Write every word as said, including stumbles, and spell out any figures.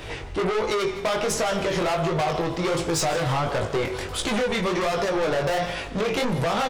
कि वो एक पाकिस्तान के खिलाफ जो बात होती है उस पर सारे हाँ करते हैं, उसकी जो भी वजूहत है वो अलग है, लेकिन वहां